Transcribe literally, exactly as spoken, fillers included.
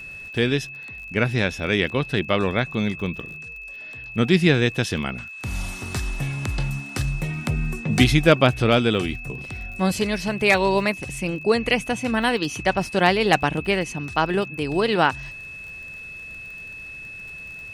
Ustedes, gracias a Saray Acosta y Pablo Rasco en el control. Noticias de esta semana. Visita pastoral del obispo. Monseñor Santiago Gómez se encuentra esta semana de visita pastoral en la parroquia de San Pablo de Huelva.